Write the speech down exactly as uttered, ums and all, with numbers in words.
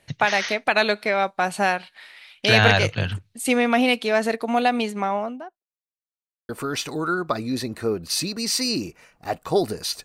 ¿Para qué? Para lo que va a pasar. Eh, Claro, porque claro. sí me imaginé que iba a ser como la misma onda. Your first order by using code C B C at Coldest.